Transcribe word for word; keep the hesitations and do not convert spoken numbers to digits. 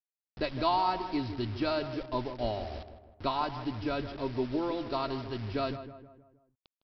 that God is the judge of all. God's the judge of the world. God is the judge